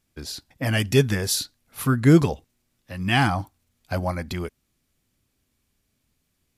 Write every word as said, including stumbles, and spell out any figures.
And I did this for Google. And now I want to do it